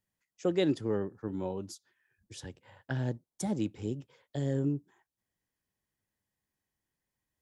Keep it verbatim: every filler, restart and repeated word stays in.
she'll get into her, her modes. She's like, uh, Daddy Pig, um,